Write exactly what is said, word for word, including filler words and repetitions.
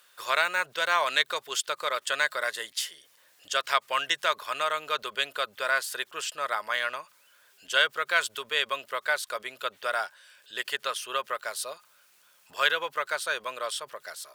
ଘରାନା ଦ୍ୱାରା ଅନେକ ପୁସ୍ତକ ରଚନା କରାଯାଇଛି, ଯଥା ପଣ୍ଡିତ ଘନରଙ୍ଗ ଦୁବେଙ୍କ ଦ୍ୱାରା ଶ୍ରୀକୃଷ୍ଣ ରାମାୟଣ, ଜୟପ୍ରକାଶ ଦୁବେ ଏବଂ ପ୍ରକାଶ କବିଙ୍କ ଦ୍ୱାରା ଲିଖିତ ସୁରପ୍ରକାଶ, ଭୈରବ ପ୍ରକାଶ ଏବଂ ରସ ପ୍ରକାଶ।